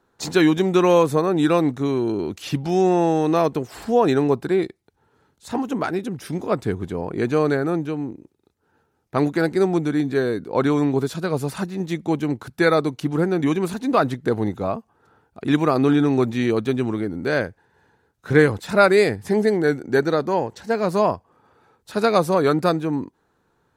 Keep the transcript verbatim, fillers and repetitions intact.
진짜 요즘 들어서는 이런 그 기부나 어떤 후원 이런 것들이 사뭇 좀 많이 좀 준 것 같아요. 그죠? 예전에는 좀 방귀깨나 끼는 분들이 이제 어려운 곳에 찾아가서 사진 찍고 좀 그때라도 기부를 했는데 요즘은 사진도 안 찍대 보니까 일부러 안 올리는 건지 어쩐지 모르겠는데 그래요. 차라리 생색 내, 내더라도 찾아가서 찾아가서 연탄 좀